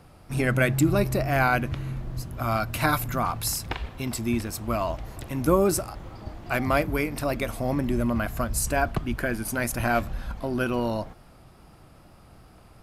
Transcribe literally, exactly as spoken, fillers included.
here, but I do like to add uh, calf drops into these as well. And those I might wait until I get home and do them on my front step, because it's nice to have a little